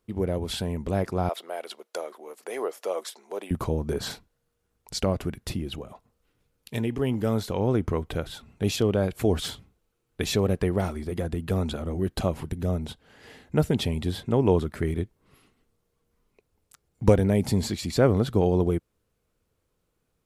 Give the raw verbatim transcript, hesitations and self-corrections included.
people that was saying Black Lives Matters with thugs. Well, if they were thugs, what do you call this? It starts with a T as well. And they bring guns to all their protests. They show that force. They show it at their rallies. They got their guns out. Oh, we're tough with the guns. Nothing changes. No laws are created. But in nineteen sixty-seven, let's go all the way